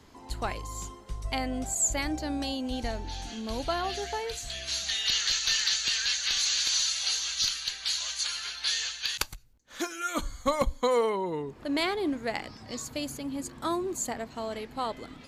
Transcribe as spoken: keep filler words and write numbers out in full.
twice. And Santa may need a mobile device? Hello! The man in red is facing his own set of holiday problems.